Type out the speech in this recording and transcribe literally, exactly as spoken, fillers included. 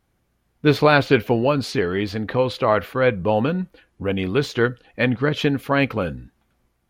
This lasted for one series and co-starred Fred Beauman, Rennie Lister, and Gretchen Franklin.